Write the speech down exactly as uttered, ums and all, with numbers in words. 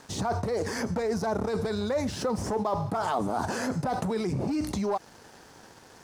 There is a revelation from above that will hit you.